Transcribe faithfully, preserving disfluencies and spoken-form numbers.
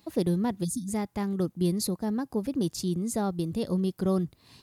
phải đối mặt với sự gia tăng đột biến số ca mắc covid mười chín do biến thể Omicron.